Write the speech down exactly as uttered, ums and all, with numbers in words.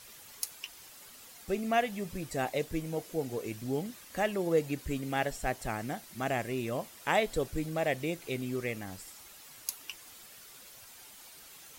Piny mar Jupiter e piny mokwongo e duong', kaluwe gi piny mar Saturn mar ariyo, ae to piny mar adek en Uranus.